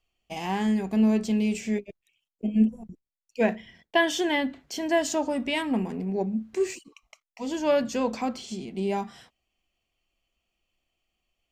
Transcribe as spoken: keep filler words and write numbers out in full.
钱，有更多的精力去工作。对，但是呢，现在社会变了嘛，你我们不需不是说只有靠体力啊，